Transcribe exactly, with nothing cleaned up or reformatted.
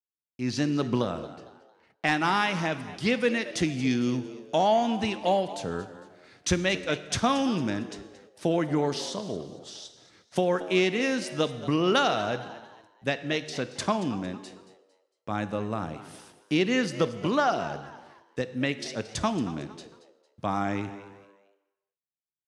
is in the blood, and I have given it to you on the altar to make atonement for your souls. For it is the blood that makes atonement by the life. It is the blood that makes atonement by